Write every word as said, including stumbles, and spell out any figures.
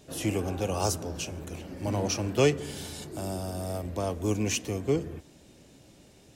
Сүйлөгөндөр аз болушу мүмкүн. Мына ошондой баягы көрүнүштөгү